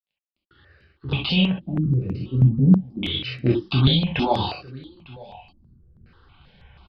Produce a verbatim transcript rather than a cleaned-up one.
The team ended in group stage with three draws.